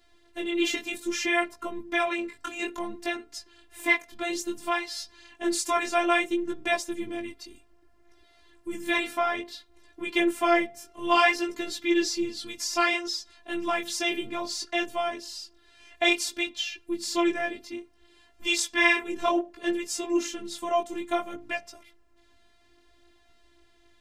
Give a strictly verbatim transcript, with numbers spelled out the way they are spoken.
an initiative to share compelling, clear content, fact-based advice, and stories highlighting the best of humanity. With Verified, we can fight lies and conspiracies with science and life-saving advice, hate speech with solidarity, despair with hope and with solutions for how to recover better.